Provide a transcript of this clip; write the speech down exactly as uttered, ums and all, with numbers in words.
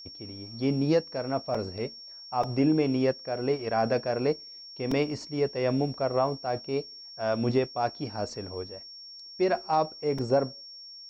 के लिए। ये नियत करना फ़र्ज़ है। आप दिल में नियत कर ले, इरादा कर ले कि मैं इसलिए तयम्मुम कर रहा हूँ ताकि मुझे पाकी हासिल हो जाए। फिर आप एक ज़रब